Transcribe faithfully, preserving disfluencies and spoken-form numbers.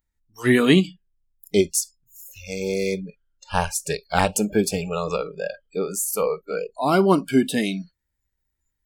Really? It's fantastic. I had some poutine when I was over there. It was so good. I want poutine.